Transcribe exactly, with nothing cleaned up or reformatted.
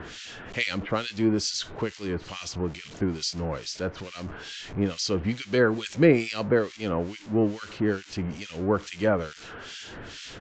hey, I'm trying to do this as quickly as possible to get through this noise. That's what I'm, you know, so if you could bear with me, I'll bear, you know, we, we'll work here to, you know, work together.